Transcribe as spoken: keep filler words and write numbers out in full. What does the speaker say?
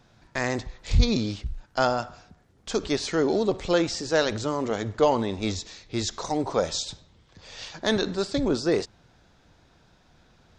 And he uh, took you through all the places Alexander had gone in his, his conquest. And the thing was this.